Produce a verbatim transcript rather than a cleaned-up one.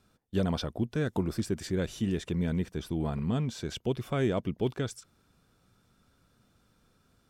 Για να μας ακούτε, ακολουθήστε τη σειρά «Χίλιες και μία νύχτες» του One Man σε Spotify, Apple Podcasts